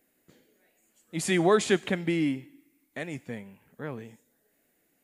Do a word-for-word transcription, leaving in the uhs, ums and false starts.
You see, worship can be anything, really.